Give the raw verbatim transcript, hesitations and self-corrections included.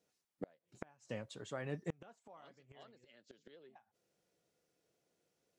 right. fast answers, right? And, and thus far, honest, I've been hearing honest it, answers, really. Yeah.